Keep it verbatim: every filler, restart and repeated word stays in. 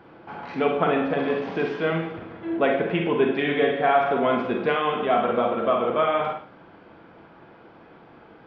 no pun intended, system. Like the people that do get cast, the ones that don't, yabba dabba dabba dabba.